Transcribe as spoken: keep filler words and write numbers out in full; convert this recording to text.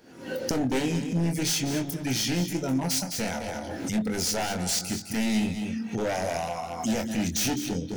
Também o investimento de gente da nossa terra, empresários que têm uh, e acreditam